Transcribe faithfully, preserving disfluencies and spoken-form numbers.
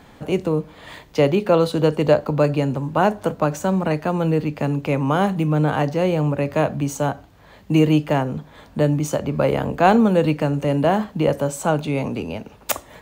itu. Jadi kalau sudah tidak kebagian tempat, terpaksa mereka mendirikan kemah di mana aja yang mereka bisa dirikan. Dan bisa dibayangkan mendirikan tenda di atas salju yang dingin.